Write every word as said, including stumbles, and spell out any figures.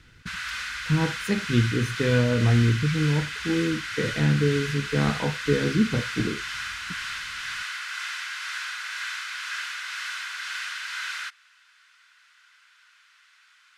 Tatsächlich ist der magnetische Nordpol der Erde sogar auf der Südhalbkugel.